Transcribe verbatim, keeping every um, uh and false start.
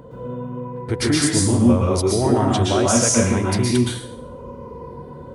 Patrice Lumumba was born on July second, nineteen twenty.